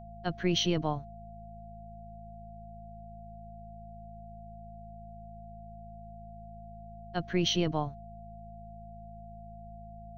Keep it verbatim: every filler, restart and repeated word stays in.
appreciable. Appreciable.